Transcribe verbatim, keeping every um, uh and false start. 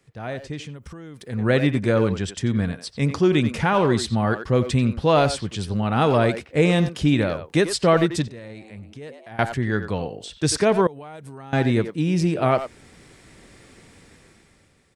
Dietitian approved and ready to go in just two minutes, including Calorie Smart, Protein Plus, which is the one I like, and Keto. Get started today and get after your goals. Discover a wide variety of easy options.